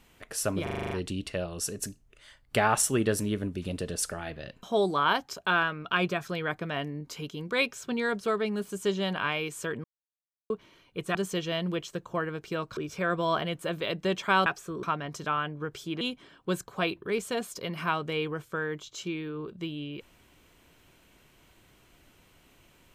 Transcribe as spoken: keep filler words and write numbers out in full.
some yeah. of the details. It's ghastly, doesn't even begin to describe it. A whole lot. Um, I definitely recommend taking breaks when you're absorbing this decision. I certainly do. It's a decision which the Court of Appeal called terrible, and it's a, the trial absolutely commented on repeatedly was quite racist in how they referred to the